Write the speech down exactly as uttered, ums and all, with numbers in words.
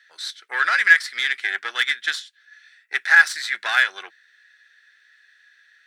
almost, or not even excommunicated, but like it just it passes you by a little.